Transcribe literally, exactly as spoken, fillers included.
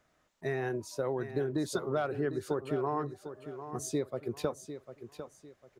And so we're going to do something about it here before too long. Let's see if I can tilt. See if I can tilt. See if I can.